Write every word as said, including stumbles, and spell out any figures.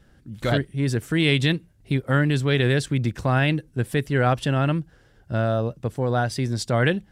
Go ahead. He's a free agent. He earned his way to this. We declined the fifth-year option on him uh, before last season started.